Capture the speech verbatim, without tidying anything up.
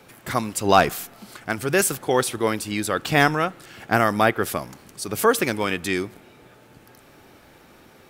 come to life. And for this, of course, we're going to use our camera and our microphone. So the first thing I'm going to do